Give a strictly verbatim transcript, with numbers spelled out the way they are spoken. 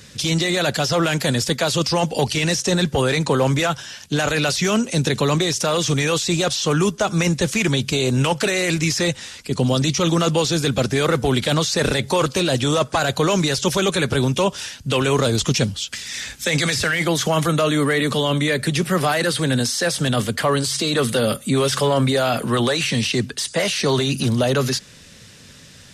Quien llegue a la Casa Blanca, en este caso Trump, o quien esté en el poder en Colombia, la relación entre Colombia y Estados Unidos sigue absolutamente firme y que no cree, él dice, que como han dicho algunas voces del Partido Republicano, se recorte la ayuda para Colombia. Esto fue lo que le preguntó W Radio. Escuchemos. Thank you, Mister Nichols. Juan from W Radio Colombia. Could you provide us with an assessment of the current state of the U S Colombia relationship, especially in light of this